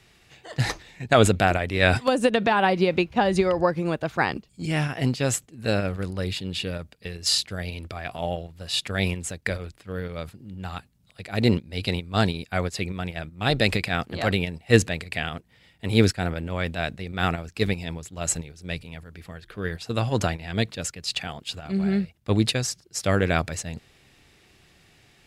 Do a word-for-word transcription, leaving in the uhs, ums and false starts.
That was a bad idea. Was it a bad idea because you were working with a friend? Yeah, and just the relationship is strained by all the strains that go through of not, like, I didn't make any money. I was taking money out of my bank account and yep. putting it in his bank account. And he was kind of annoyed that the amount I was giving him was less than he was making ever before his career. So the whole dynamic just gets challenged that mm-hmm. way. But we just started out by saying,